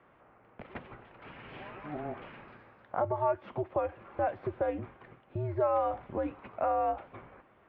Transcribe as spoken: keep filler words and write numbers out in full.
I'm a hard scopper, that's the thing. He's a, like, a...